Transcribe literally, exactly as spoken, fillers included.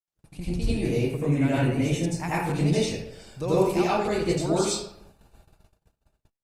continue aid from the United Nations African Mission. Though if the outbreak gets worse,